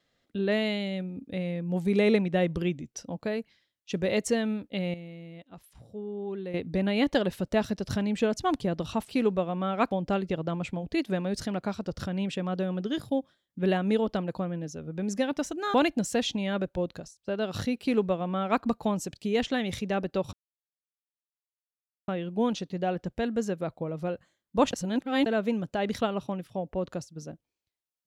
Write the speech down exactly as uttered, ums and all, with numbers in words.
למובילי למידה היברידית, אוקיי? שבעצם אה, הפכו בין היתר לפתח את התכנים של עצמם, כי הדרכה כאילו ברמה רק פרונטלית ירדה משמעותית, והם היו צריכים לקחת את התכנים שהם עד היום הדריכו, ולהמיר אותם לכל מיני זה. ובמסגרת הסדנה, בוא נתנסה שנייה בפודקאסט, בסדר? הכי כאילו ברמה, רק בקונספט, כי יש להם יחידה בתוך הארגון שתדע לטפל בזה והכל, אבל בוא שסנן קראין להבין מתי בכלל נכון לבחור פודקאסט בזה.